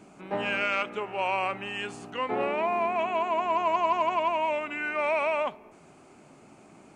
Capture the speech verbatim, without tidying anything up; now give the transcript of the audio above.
Нет вам изгнания.